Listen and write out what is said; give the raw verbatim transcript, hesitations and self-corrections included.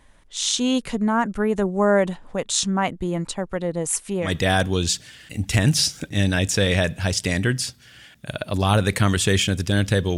She could not breathe a word which might be interpreted as fear. My dad was intense and I'd say had high standards. Uh, a lot of the conversation at the dinner table